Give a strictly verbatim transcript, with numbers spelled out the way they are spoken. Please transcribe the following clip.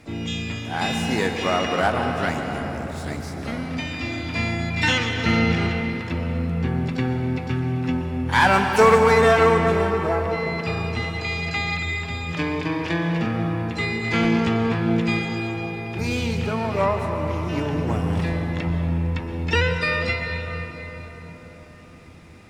I see it, brother, but I don't drink no more, thanks a lot. I done throw away that old gin bottle. Please don't offer me your wine.